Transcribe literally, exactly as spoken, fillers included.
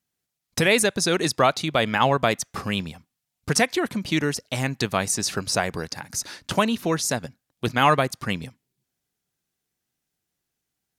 Today's episode is brought to you by Malwarebytes Premium. Protect your computers and devices from cyber attacks twenty-four seven with Malwarebytes Premium.